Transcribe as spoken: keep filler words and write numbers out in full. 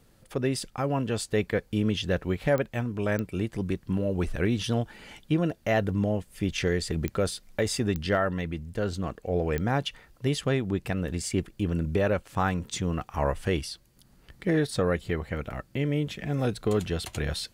For this, I want to just take an image that we have it and blend a little bit more with original, even add more features, because I see the jar maybe does not all the way match. This way we can receive even better fine tune our face. Okay, so right here we have our image, and let's go just press